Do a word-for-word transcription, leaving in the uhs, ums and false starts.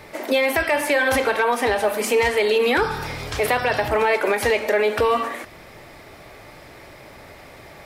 Y en esta ocasión nos encontramos en las oficinas de Linio, esta plataforma de comercio electrónico